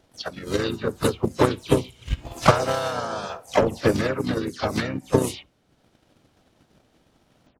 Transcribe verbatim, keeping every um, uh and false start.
a nivel de presupuestos para obtener medicamentos